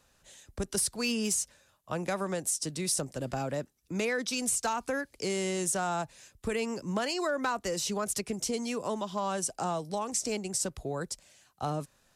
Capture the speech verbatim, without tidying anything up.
put the squeeze on governments to do something about it. Mayor Jean Stothert is uh, putting money where her mouth is. She wants to continue Omaha's uh, longstanding support of